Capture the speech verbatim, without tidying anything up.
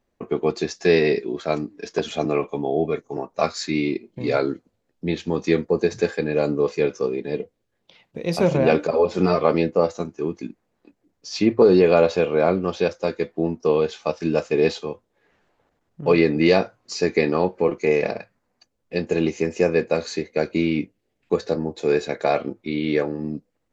propio coche esté usan, estés usándolo como Uber, como taxi y Mm. al mismo tiempo te esté generando cierto dinero. ¿Eso Al es fin y al real? cabo es una herramienta bastante útil. Sí puede llegar a ser real, no sé hasta qué punto es fácil de hacer eso. Mm. Hoy en día sé que no, porque eh, entre licencias de taxis que aquí cuestan mucho de sacar y aún